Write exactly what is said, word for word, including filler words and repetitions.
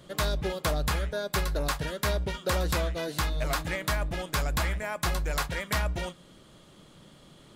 Treme a bunda, ela treme a bunda, ela treme a bunda, ela joga junto. Ela treme a bunda, ela treme a bunda, ela treme a bunda.